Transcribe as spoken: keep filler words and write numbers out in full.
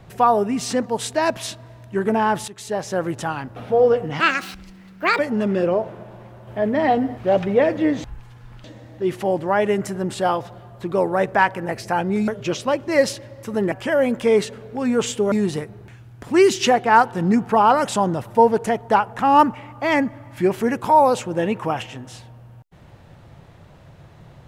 Follow these simple steps, you're gonna have success every time. Fold it in half, grab it in the middle, and then grab the edges. They fold right into themselves to go right back the next time you use it, just like this, to the next carrying case where you'll store use it. Please check out the new products on the fovatech dot com and feel free to call us with any questions.